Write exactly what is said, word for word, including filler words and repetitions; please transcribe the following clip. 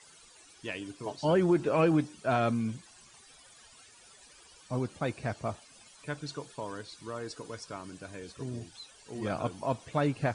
Yeah, you'd have thought so. I would, I would, um, I would play Kepa. Kepa's got Forest, Raya's got West Ham, and De Gea's got Wolves. All yeah, I'd, I'd play Kepa